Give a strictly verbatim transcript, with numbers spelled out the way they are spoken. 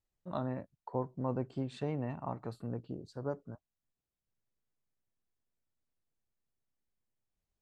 Hani korkmadaki şey ne? Arkasındaki sebep ne?